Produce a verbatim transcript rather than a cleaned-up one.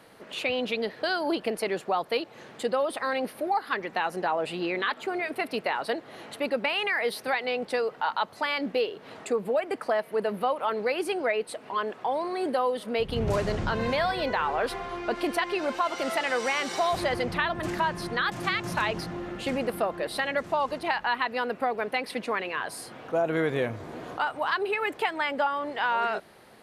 changing who he considers wealthy to those earning four hundred thousand dollars a year, not two hundred fifty thousand dollars. Speaker Boehner is threatening to uh, a plan B to avoid the cliff with a vote on raising rates on only those making more than a million dollars. But Kentucky Republican Senator Rand Paul says entitlement cuts, not tax hikes, should be the focus. Senator Paul, good to ha uh, have you on the program. Thanks for joining us. Glad to be with you. Uh, well, I'm here with Ken Langone. Uh,